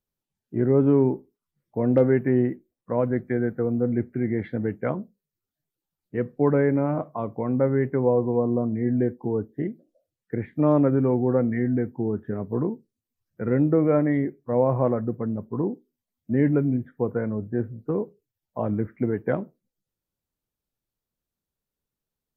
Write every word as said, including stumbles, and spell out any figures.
ఈరోజు కొండవీటి ప్రాజెక్ట్ ఏదైతే ఉందో లిఫ్ట్ ఇరిగేషన్ పెట్టాం. ఎప్పుడైనా ఆ కొండవీటి వాగు వల్ల నీళ్లు ఎక్కువ వచ్చి కృష్ణా నదిలో కూడా నీళ్లు ఎక్కువ వచ్చినప్పుడు రెండు కానీ ప్రవాహాలు అడ్డుపడినప్పుడు నీళ్లు నిలిచిపోతాయనే ఉద్దేశంతో ఆ లిఫ్ట్లు పెట్టాం.